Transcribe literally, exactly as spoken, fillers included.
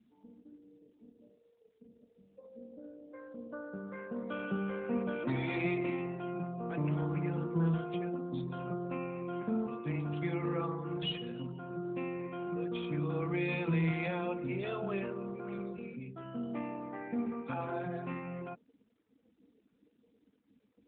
I know you're not just I think you're on the shelf, but you're really out here with me. I